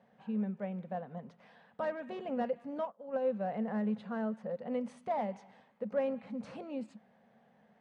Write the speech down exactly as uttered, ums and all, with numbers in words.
human brain development by revealing that it's not all over in early childhood, and instead the brain continues to